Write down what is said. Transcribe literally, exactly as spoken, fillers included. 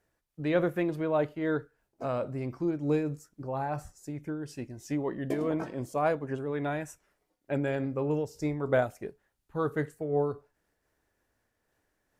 The other things we like here, uh, the included lids, glass, see-through, so you can see what you're doing inside, which is really nice. And then the little steamer basket, perfect for